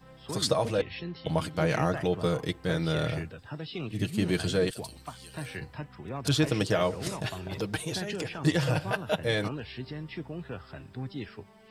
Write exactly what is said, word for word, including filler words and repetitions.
tachtigste aflevering. Dan mag ik bij je aankloppen. Ik ben uh, iedere keer weer gezegend te zitten met jou. Dat ben je zeker. Ja. En